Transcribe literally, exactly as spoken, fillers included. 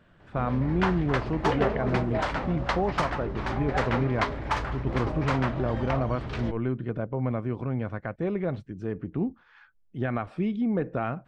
Θα μείνει ο Σότο για κανονιστεί πόσα αυτά είκοσι δύο εκατομμύρια που του χρωστούσαν οι Blaugrana βάσει του συμβολίου του για τα επόμενα δύο χρόνια θα κατέληγαν στη τσέπη του για να φύγει μετά